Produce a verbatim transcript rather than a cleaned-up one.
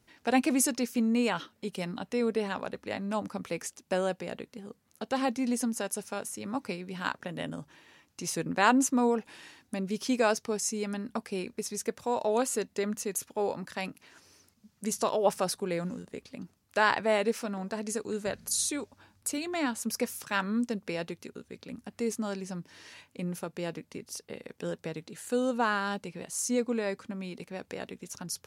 Hvordan kan vi så definere igen? Og det er jo det her, hvor det bliver enormt komplekst. Hvad er bæredygtighed? Og der har de ligesom sat sig for at sige, okay, vi har blandt andet de sytten verdensmål, men vi kigger også på at sige, jamen okay, hvis vi skal prøve at oversætte dem til et sprog omkring, vi står over for at skulle lave en udvikling. Der, hvad er det for nogen? Der har de så udvalgt syv temaer, som skal fremme den bæredygtige udvikling. Og det er sådan noget ligesom inden for bæredygtigt, øh, bæredygtige fødevarer, det kan være cirkulær økonomi, det kan være bæredygtig transport.